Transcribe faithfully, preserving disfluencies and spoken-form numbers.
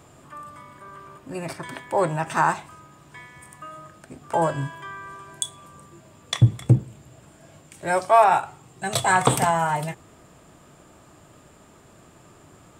นี่นะคะพริกป่นนะคะพริกป่นแล้วก็น้ำตาลทรายนะ